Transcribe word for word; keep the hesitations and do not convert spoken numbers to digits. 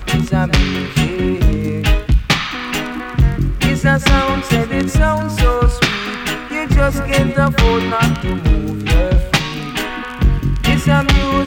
is a music. It's a sound, said it sounds so sweet. You just can't afford not to move your feet. It's a music.